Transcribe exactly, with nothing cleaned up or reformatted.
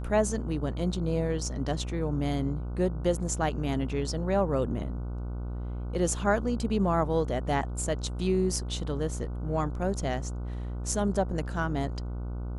present, we want engineers, industrial men, good businesslike managers, and railroad men. It is hardly to be marveled at that such views should elicit warm protest, summed up in the comment,